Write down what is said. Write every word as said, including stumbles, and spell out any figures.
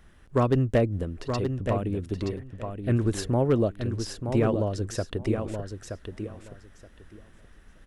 Robin begged them to Robin take the body of the deer, and with small reluctance, the outlaws accepted the offer.